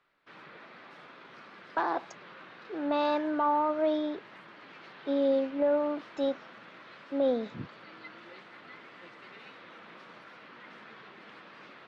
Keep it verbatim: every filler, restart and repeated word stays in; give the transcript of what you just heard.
but memory eluded me.